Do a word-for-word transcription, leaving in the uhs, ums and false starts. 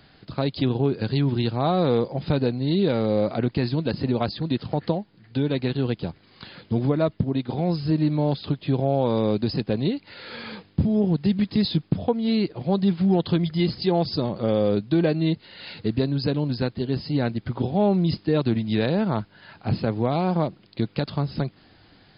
travail qui re- réouvrira euh, en fin d'année euh, à l'occasion de la célébration des trente ans de la Galerie Eureka. Donc voilà pour les grands éléments structurants euh, de cette année. Pour débuter ce premier rendez-vous entre midi et science euh, de l'année, eh bien nous allons nous intéresser à un des plus grands mystères de l'univers, à savoir que quatre-vingt-cinq